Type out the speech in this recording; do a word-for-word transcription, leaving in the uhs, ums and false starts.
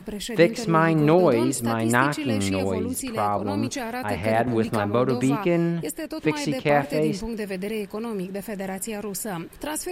fix my noise, my knocking noise problem I had with my motor beacon, Fixie Cafes.